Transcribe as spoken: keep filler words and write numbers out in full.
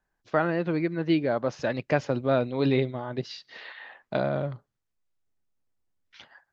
فعلا لقيته بيجيب نتيجة، بس يعني الكسل بقى نقول ايه، معلش. آه